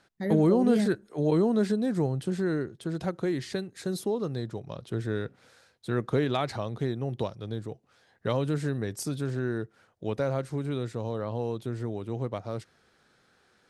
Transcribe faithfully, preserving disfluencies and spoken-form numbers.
还是我用的是我用的是那种，就是就是它可以伸伸缩的那种嘛，就是就是可以拉长可以弄短的那种。然后就是每次就是我带它出去的时候，然后就是我就会把它